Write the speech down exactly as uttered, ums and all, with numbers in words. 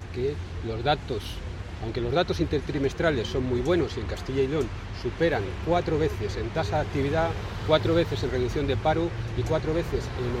que los datos, aunque los datos intertrimestrales son muy buenos y en Castilla y León superan cuatro veces en tasa de actividad, cuatro veces en reducción de paro y cuatro veces en